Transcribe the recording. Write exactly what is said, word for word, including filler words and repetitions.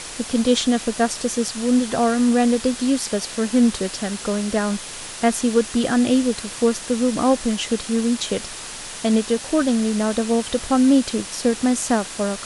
The condition of Augustus's wounded arm rendered it useless for him to attempt going down, as he would be unable to force the room open should he reach it, and it accordingly now devolved upon me to exert myself for our